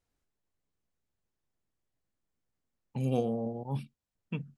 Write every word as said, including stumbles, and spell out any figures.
โอ้โห